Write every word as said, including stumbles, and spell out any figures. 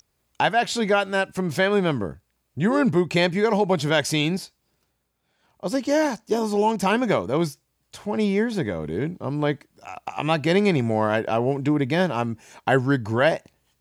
I've actually gotten that from a family member. You were in boot camp. You got a whole bunch of vaccines. I was like, yeah, yeah, that was a long time ago. That was twenty years ago, dude. I'm like, I'm not getting any more. I, I won't do it again. I'm, I regret